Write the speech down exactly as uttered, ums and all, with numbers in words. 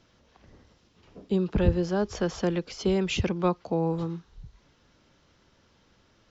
импровизация с алексеем щербаковым